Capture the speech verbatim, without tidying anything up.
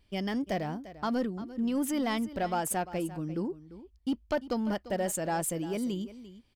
ಯ ನಂತರ ಅವರು ನ್ಯೂಜಿಲೆಂಡ್ ಪ್ರವಾಸ ಕೈಗೊಂಡು ಇಪ್ಪತ್ತೊಂಬತ್ತರ ಸರಾಸರಿಯಲ್ಲಿ